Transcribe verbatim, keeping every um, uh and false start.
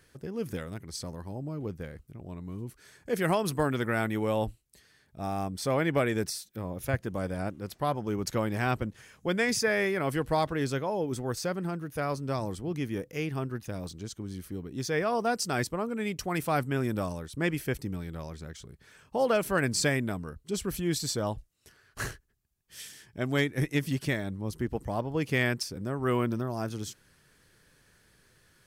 But they live there. They're not going to sell their home. Why would they? They don't want to move. If your home's burned to the ground, you will. Um, so anybody that's you know, affected by that, that's probably what's going to happen. When they say, you know, if your property is like, oh, it was worth seven hundred thousand dollars, we'll give you eight hundred thousand dollars just because you feel. But you say, oh, that's nice, but I'm going to need twenty-five million dollars, maybe fifty million dollars actually. Hold out for an insane number. Just refuse to sell. And wait if you can. Most people probably can't, and they're ruined, and their lives are just